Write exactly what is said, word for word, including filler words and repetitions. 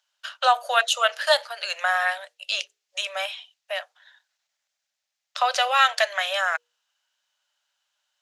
เราควรชวนเพื่อนคนอื่นมาอีกดีไหมแบบเขาจะว่างกันไหมอะ